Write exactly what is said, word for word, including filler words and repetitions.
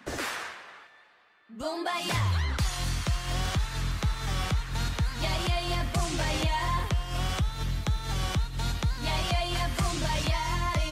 Boombayah. Yeah, yeah, yeah, boombayah.